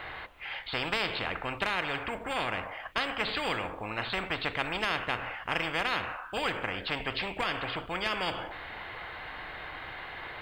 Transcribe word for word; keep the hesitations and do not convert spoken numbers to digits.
Se invece, al contrario, il tuo cuore, anche solo con una semplice camminata, arriverà oltre i centocinquanta, supponiamo